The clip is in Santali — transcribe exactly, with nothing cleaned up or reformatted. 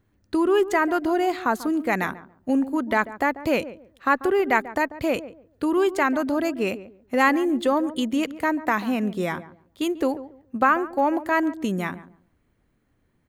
ᱛᱩᱨᱩᱭ ᱪᱟᱸᱫᱚ ᱫᱷᱚᱨᱮ ᱦᱟᱹᱥᱩᱧ ᱠᱟᱱᱟ ᱩᱱᱠᱩ ᱰᱟᱠᱛᱟᱨ ᱴᱷᱮᱡ ᱦᱟᱹᱛᱩᱲᱤ ᱰᱟᱠᱛᱟᱨ ᱴᱷᱮᱡ ᱛᱩᱨᱩᱭ ᱪᱟᱸᱫᱚ ᱫᱷᱚᱨᱮ ᱜᱮ ᱨᱟᱱᱤᱧ ᱡᱚᱢ ᱤᱫᱤᱭᱮᱫ ᱠᱟᱱ ᱛᱟᱦᱮᱸᱱ ᱜᱮᱭᱟ ᱠᱤᱱᱛᱩ ᱵᱟᱝ ᱠᱚᱢ ᱠᱟᱱ ᱛᱤᱧᱟ᱾